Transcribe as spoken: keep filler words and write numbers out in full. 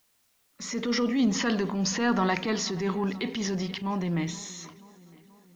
C'est aujourd'hui une salle de concert dans laquelle se déroulent épisodiquement des messes.